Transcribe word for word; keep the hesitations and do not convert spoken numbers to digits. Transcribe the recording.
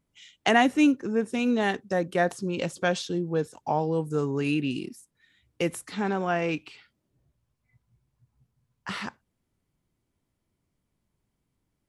And I think the thing that that gets me, especially with all of the ladies, it's kind of like,